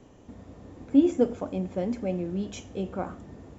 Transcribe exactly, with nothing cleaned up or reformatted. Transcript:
please look for Infant when you reach ACRA